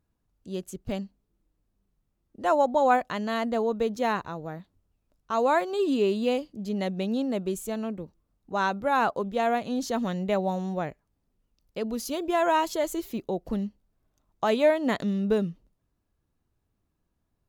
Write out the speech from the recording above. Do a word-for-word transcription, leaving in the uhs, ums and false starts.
yɛti pɛn. Dɛ wɔbɔwar anaa dɛ wɔbegyaa awar. Awar no yieyɛ gyina benyin na besia no do wɔ aber a obiara nhyɛ hɔn dɛ wɔnwar. Ebusua biara ahyɛse fi okun, ɔyer na mba mu.